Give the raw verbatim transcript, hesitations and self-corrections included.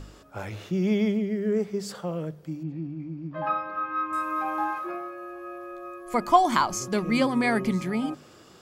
I hear his heartbeat. For Coalhouse, the real American dream